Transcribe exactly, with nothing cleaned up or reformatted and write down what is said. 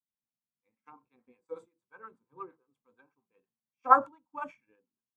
and Trump Campaign Associates, veterans of Hillary Clinton's presidential bid, sharply questioned